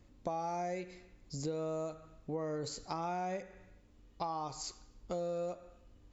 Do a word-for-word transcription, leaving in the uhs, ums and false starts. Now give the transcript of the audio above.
By the words I ask a